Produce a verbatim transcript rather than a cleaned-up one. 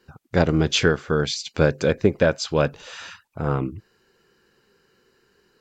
got to mature first. But I think that's what um,